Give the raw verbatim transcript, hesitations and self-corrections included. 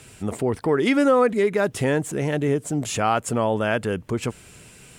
in the fourth quarter. Even though it, it got tense, they had to hit some shots and all that to push a